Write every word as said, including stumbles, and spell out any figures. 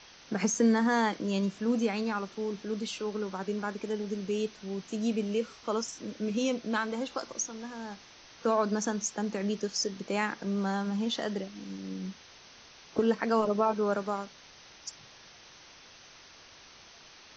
باحس إنها يعني في load يا عيني على طول، في load الشغل وبعدين بعد كده load البيت، وتيجي بالليل خلاص م هي ما عندهاش وقت أصلًا إنها تقعد مثلًا تستمتع بيه، تفصل بتاع، ما ما هياش قادرة يعني كل حاجة ورا بعض، ورا بعض.